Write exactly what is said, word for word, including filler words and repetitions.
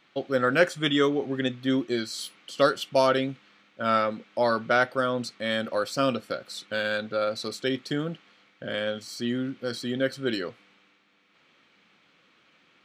In our next video, what we're going to do is start spotting um, our backgrounds and our sound effects. And uh, so stay tuned, and see you, uh, see you next video.